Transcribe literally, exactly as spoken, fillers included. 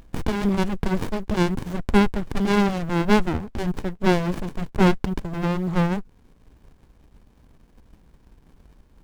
Someone never passed it down as a part of the low-level river entered walls of the float into the long hole.